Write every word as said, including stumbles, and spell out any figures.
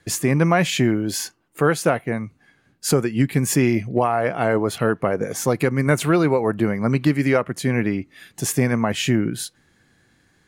stand in my shoes for a second so that you can see why I was hurt by this. Like, I mean, that's really what we're doing. Let me give you the opportunity to stand in my shoes.